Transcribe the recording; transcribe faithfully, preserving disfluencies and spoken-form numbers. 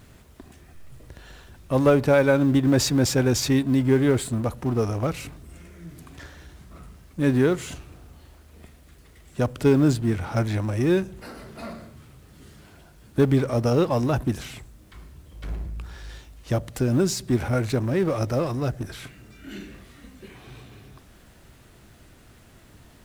Allahü Teala'nın bilmesi meselesini görüyorsunuz. Bak burada da var. Ne diyor? Yaptığınız bir harcamayı ve bir adağı Allah bilir. Yaptığınız bir harcamayı ve adağı Allah bilir.